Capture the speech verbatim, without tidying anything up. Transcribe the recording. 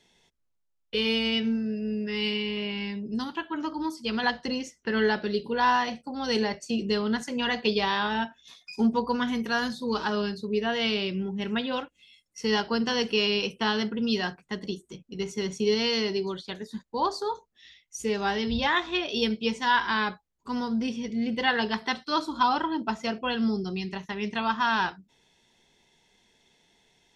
Eh, me- no recuerdo cómo se llama la actriz, pero la película es como de la chi- de una señora que ya un poco más entrada en su, a- en su vida de mujer mayor, se da cuenta de que está deprimida, que está triste, y de- se decide divorciar de su esposo, se va de viaje y empieza a, como dije, literal, a gastar todos sus ahorros en pasear por el mundo, mientras también trabaja